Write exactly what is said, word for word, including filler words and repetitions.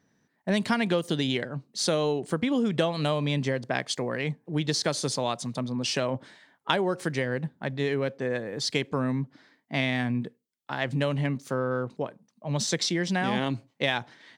and then kind of go through the year. So for people who don't know me and Jared's backstory, we discuss this a lot sometimes on the show. I work for Jared. I do at the escape room, and I've known him for what, almost six years now. Yeah. Yeah.